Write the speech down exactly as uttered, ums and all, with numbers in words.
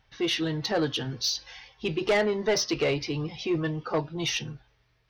artificial intelligence, he began investigating human cognition.